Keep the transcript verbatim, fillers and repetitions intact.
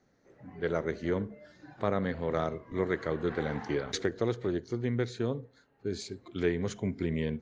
de la región para mejorar los recaudos de la entidad. Respecto a los proyectos de inversión, pues le dimos cumplimiento